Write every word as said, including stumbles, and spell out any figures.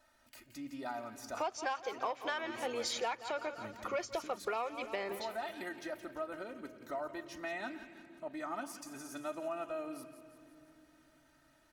Kurz nach den Aufnahmen verließ Schlagzeuger Christopher Brown die Band. Before that, you heard Jeff the Brotherhood with Garbage Man. I'll be honest, this is another one of those